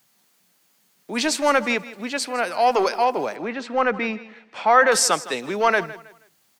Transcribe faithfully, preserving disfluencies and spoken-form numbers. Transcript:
We just want to be, we just want to, all the way, all the way. We just want to be part of something. We want to